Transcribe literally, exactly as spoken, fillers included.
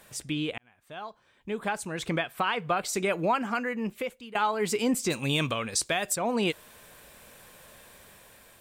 S B N F L. New customers can bet five bucks to get one hundred fifty dollars instantly in bonus bets only